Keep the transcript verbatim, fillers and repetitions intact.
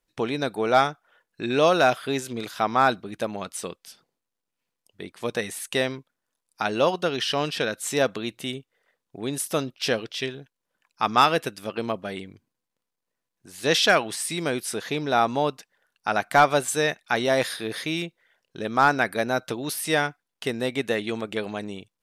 פולין הגולה לא להכריז מלחמה על ברית המועצות. בעקבות ההסכם, הלורד הראשון של הצי הבריטי, ווינסטון צ'רצ'יל, אמר את הדברים הבאים: זה שהרוסים היו צריכים לעמוד על הקו הזה היה הכרחי למען הגנת רוסיה כנגד האיום הגרמני.